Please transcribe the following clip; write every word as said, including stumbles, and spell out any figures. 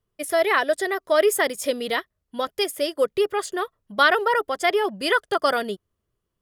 ବିଷୟରେ ଆଲୋଚନା କରିସାରିଛେ, ମୀରା! ମତେ ସେଇ ଗୋଟିଏ ପ୍ରଶ୍ନ ବାରମ୍ବାର ପଚାରି ଆଉ ବିରକ୍ତ କରନି।